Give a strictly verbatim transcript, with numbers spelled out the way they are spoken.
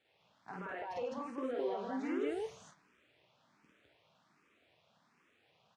about a tablespoon of lemon juice,